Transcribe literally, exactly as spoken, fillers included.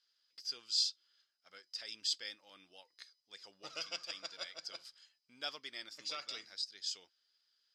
directives about time spent on work, like a working time directive. Never been anything exactly. like that in history, so...